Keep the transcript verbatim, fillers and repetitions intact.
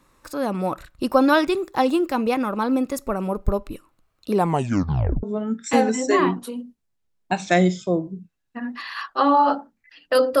acto de amor. Y cuando alguien, alguien cambia, normalmente es por amor propio. E la maioria. Não É precisa ser verdade. a ferro e fogo. Ó, eu tô